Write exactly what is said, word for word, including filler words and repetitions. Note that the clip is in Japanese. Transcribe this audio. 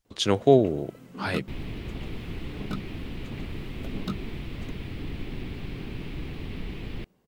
こっちの方を、はい。